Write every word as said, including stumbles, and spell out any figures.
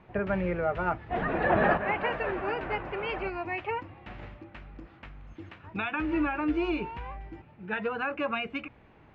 Doctor बन गए बाबा। बैठो, तुम बहुत बदतमीज हो, बैठो। मैडम जी मैडम जी गजोधर के भैंसी